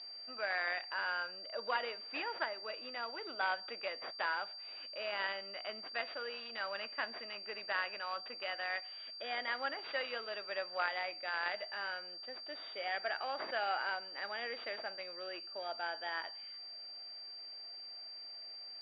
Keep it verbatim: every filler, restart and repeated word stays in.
Um, what it feels like. What, you know, we love to get stuff, and and especially, you know, when it comes in a goodie bag and all together. And I want to show you a little bit of what I got, um, just to share, but also um, I wanted to share something really cool about that.